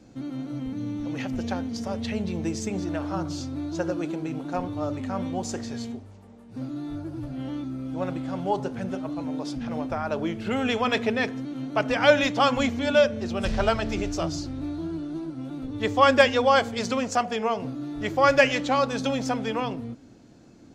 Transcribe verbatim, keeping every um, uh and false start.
And we have to start changing these things in our hearts so that we can become, uh, become more successful. We want to become more dependent upon Allah subhanahu wa ta'ala. We truly want to connect, but the only time we feel it is when a calamity hits us. You find that your wife is doing something wrong. You find that your child is doing something wrong.